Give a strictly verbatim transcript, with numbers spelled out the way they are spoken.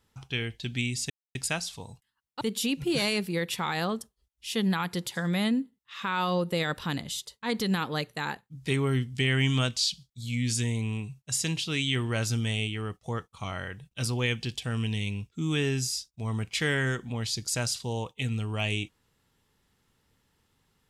to be successful. The G P A of your child should not determine how they are punished. I did not like that. They were very much using essentially your resume, your report card, as a way of determining who is more mature, more successful, in the right.